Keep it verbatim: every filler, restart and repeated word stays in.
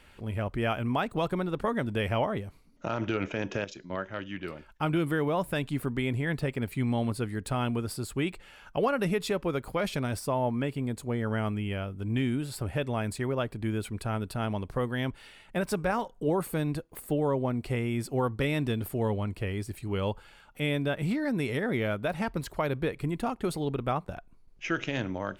help you out. And Mike, welcome into the program today. How are you? I'm doing fantastic, Mark. How are you doing? I'm doing very well. Thank you for being here and taking a few moments of your time with us this week. I wanted to hit you up with a question I saw making its way around the uh, the news, some headlines here. We like to do this from time to time on the program, and it's about orphaned four oh one k's or abandoned four oh one k's, if you will. And uh, here in the area, that happens quite a bit. Can you talk to us a little bit about that? Sure can, Mark.